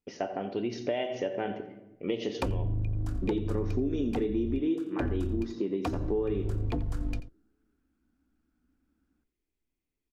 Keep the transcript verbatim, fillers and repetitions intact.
sa tanto di spezie, tanti... invece sono dei profumi incredibili, ma dei gusti e dei sapori